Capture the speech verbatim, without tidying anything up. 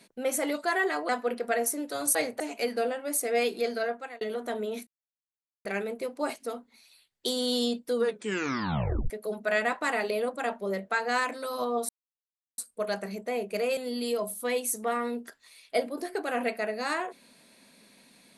Me salió cara la hueá porque para ese entonces el, el dólar B C B y el dólar paralelo también es totalmente opuesto y tuve que comprar a paralelo para poder pagarlos por la tarjeta de Credly o FaceBank. El punto es que para recargar